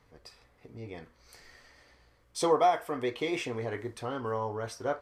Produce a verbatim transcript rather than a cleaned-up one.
But hit me again. So we're back from vacation. We had a good time. We're all rested up.